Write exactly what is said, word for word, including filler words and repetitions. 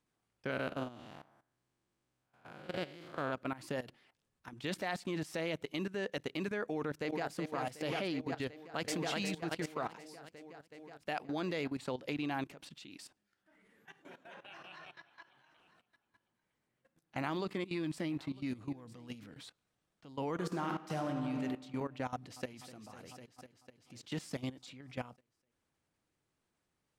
Uh, up and I said, I'm just asking you to say at the end of the at the end of their order, if they've got some fries, say, hey, would you like some cheese with your fries? That one day we sold eighty-nine cups of cheese. And I'm looking at you and saying to you who are believers, the Lord is not telling you that it's your job to save somebody. He's just saying it's your job